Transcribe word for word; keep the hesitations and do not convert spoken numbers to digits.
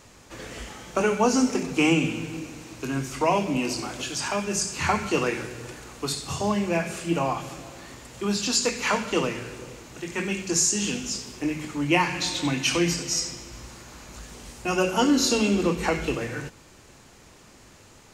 But it wasn't the game that enthralled me as much as how this calculator was pulling that feed off. It was just a calculator, but it could make decisions and it could react to my choices. Now that unassuming little calculator